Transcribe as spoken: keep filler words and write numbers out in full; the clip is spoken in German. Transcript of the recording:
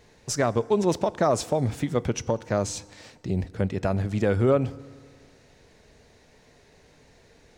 Ausgabe unseres Podcasts vom Fever Pitch Podcast. Den könnt ihr dann wieder hören.